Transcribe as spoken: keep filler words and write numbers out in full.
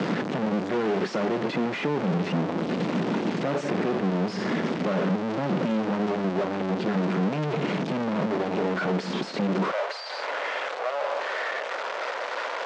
and I'm very excited to share them with you. That's the good news, but you might be wondering why you're hearing from me and not the regular host, Steve Krause.